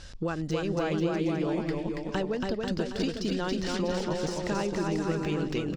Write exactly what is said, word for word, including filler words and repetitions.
One day, while in New York, I went up to the fifty-ninth floor of a sky-high building.